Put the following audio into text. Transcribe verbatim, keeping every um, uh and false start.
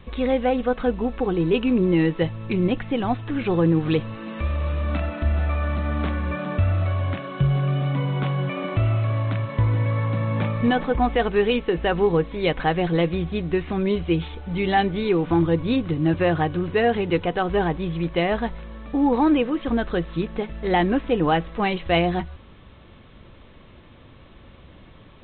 qui réveille votre goût pour les légumineuses. Une excellence toujours renouvelée. Notre conserverie se savoure aussi à travers la visite de son musée, du lundi au vendredi de neuf heures à douze heures et de quatorze heures à dix-huit heures, ou rendez-vous sur notre site la nocéloise point F R.